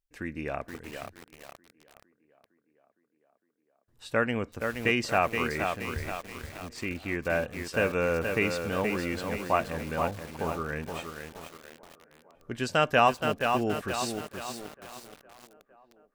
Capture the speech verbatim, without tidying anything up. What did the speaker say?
three D operation. Starting with the Starting face with operation, operation, you can see here that instead of a face mill, we're using a platinum mill, quarter inch, which is not the optimal tool for